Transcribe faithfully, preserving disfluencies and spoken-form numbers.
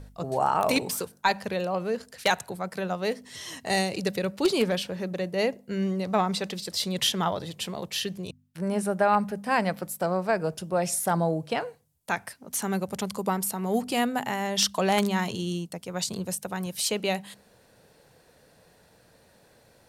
od wow. tipsów akrylowych, kwiatków akrylowych e, i dopiero później weszły hybrydy. Bałam się oczywiście, to się nie trzymało, to się trzymało trzy dni. Nie zadałam pytania podstawowego. Czy byłaś samoukiem? Tak, od samego początku byłam samoukiem. E, szkolenia i takie właśnie inwestowanie w siebie